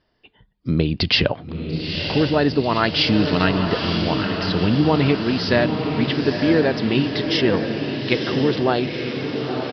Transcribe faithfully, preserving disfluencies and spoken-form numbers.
Made to chill. Coors Light is the one I choose when I need to unwind. So when you want to hit reset, reach for the beer that's made to chill. Get Coors Light.